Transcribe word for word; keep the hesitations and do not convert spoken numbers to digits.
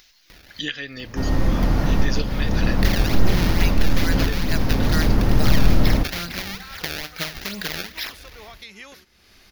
Irénée Bourgois est désormais à la tête.